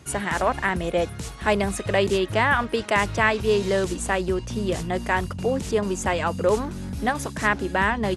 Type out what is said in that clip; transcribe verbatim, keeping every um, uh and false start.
សហរដ្ឋអាមេរិកហើយនឹងសេចក្តីរាយការណ៍អំពីការចាយវាយលើវិស័យយោធានៅការខ្ពស់ជាងវិស័យអប់រំនិងសុខាភិបាលនៅ